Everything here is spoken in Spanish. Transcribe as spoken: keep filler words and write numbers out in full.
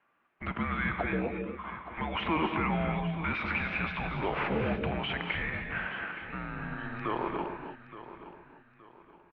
Depende de cómo me gusta, pero de esas que decías tú, una foto, no sé qué. No, no, no.